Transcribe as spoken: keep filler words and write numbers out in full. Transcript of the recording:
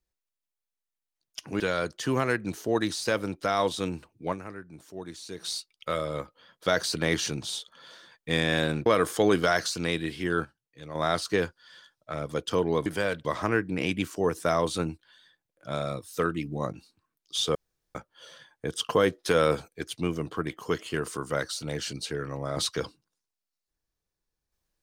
with uh, two hundred forty-seven thousand one hundred forty-six uh, vaccinations, and people that are fully vaccinated here in Alaska uh, have a total of, we've had one hundred eighty-four thousand thirty-one. So uh, it's quite, uh, it's moving pretty quick here for vaccinations here in Alaska.